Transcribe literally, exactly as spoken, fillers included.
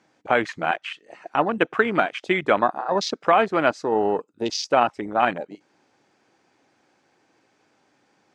post-match and won the pre-match too, Dom. I, I was surprised when I saw this starting lineup.